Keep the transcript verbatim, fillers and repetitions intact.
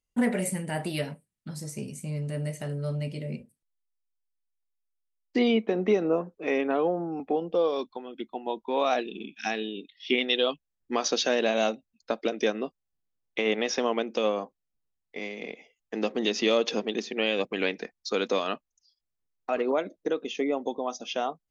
representativa. No sé si, si entendés a dónde quiero ir. Sí, te entiendo. En algún punto como que convocó al, al género, más allá de la edad que estás planteando. En ese momento, eh, en dos mil dieciocho, dos mil diecinueve, dos mil veinte, sobre todo, ¿no? Ahora igual creo que yo iba un poco más allá